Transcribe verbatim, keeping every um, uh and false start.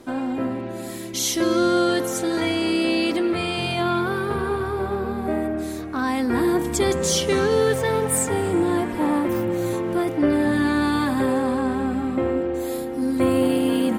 shouldst lead me on. I love to choose and see my path, but now lead